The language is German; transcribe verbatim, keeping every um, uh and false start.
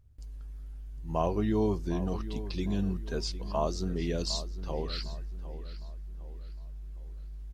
Mario will noch die Klingen des Rasenmähers tauschen.